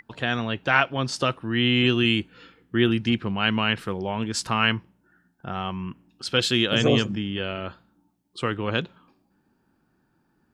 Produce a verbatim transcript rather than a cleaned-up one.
Canon. Like that one stuck really, really deep in my mind for the longest time. Um, especially That's any awesome. of the. Uh, sorry, go ahead.